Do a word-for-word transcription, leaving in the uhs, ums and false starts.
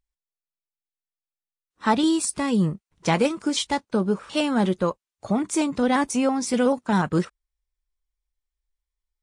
ハリースタイン、ジャデンクシュタット・ブッフヘンワルト、コンツェントラーツヨンスローカー・ブフ。